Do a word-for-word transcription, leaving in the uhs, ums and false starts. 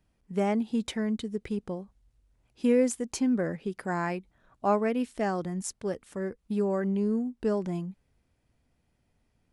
Then he turned to the people. "Here is the timber," he cried, "already felled and split for your new building.